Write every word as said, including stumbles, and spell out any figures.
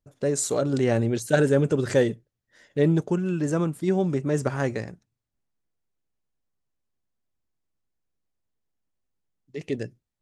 تلاقي السؤال يعني مش سهل زي ما انت متخيل، لان كل زمن فيهم بيتميز بحاجه يعني. ليه كده؟